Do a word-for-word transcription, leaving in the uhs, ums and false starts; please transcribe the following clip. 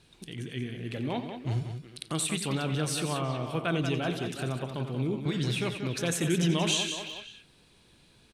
également. Mmh. Ensuite, on a bien sûr un repas médiéval qui est très important pour nous. Oui, bien sûr. Donc ça, c'est le dimanche.